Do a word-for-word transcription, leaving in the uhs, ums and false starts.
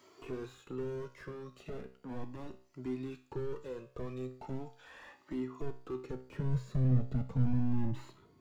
Slow, True Cat, Robert, Billy Go and Tony Khoo. We hope to capture some of the common names.